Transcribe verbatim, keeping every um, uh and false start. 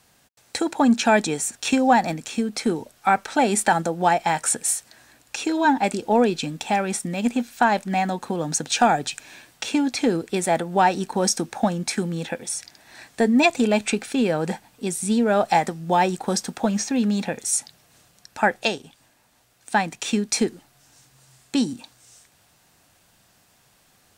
Two-point charges Q one and Q two are placed on the y-axis. Q one at the origin carries negative five nanocoulombs of charge. Q two is at y equals to zero point two meters. The net electric field is zero at y equals to zero point three meters. Part A. Find Q two. B.